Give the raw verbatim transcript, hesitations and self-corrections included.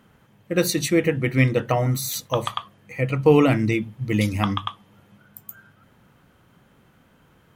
It is situated between the towns of Hartlepool and Billingham.